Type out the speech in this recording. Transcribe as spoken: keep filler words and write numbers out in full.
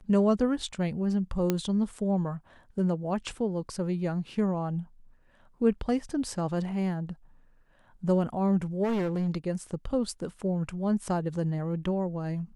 No other restraint was imposed on the former than the watchful looks of a young Huron, who had placed himself at hand, though an armed warrior leaned against the post that formed one side of the narrow doorway.